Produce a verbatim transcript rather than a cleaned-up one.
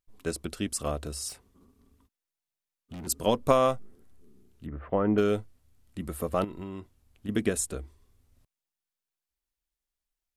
des Betriebsrates. Liebes Brautpaar, liebe Freunde, liebe Verwandten, liebe Gäste.